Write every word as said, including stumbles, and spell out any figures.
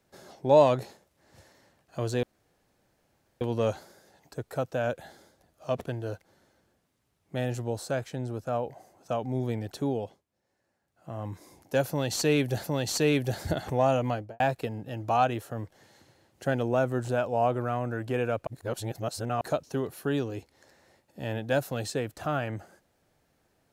log, I was able to, to cut that up into manageable sections without without moving the tool. Um, definitely saved definitely saved a lot of my back and, and body from trying to leverage that log around or get it up. And I'll cut through it freely, and it definitely saved time.